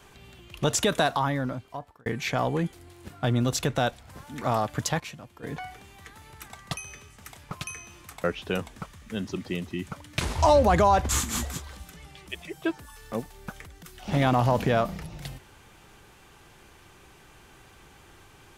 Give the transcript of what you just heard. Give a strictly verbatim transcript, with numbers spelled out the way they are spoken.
Let's get that iron upgrade, shall we? I mean, let's get that uh, protection upgrade. Arch two. And some T N T. Oh my god! Did you just... Oh. Hang on, I'll help you out.